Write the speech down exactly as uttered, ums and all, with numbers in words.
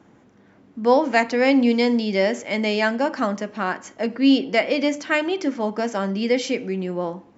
both veteran union leaders and their younger counterparts agreed that it is timely to focus on leadership renewal